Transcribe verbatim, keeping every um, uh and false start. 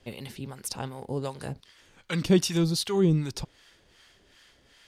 in a few months' time or, or longer. And Katie, there was a story in the Times